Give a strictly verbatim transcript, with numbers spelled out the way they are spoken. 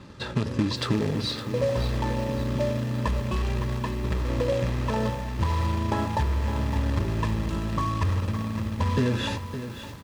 with these tools. If, if